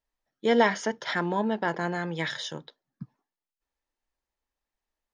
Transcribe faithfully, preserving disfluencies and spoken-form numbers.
یه لحظه تمام بدنم یخ شد.